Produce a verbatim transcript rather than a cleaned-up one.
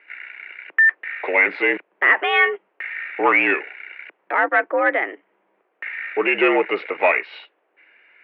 Clancy? Batman? Who are you? Barbara Gordon. What are you doing with this device?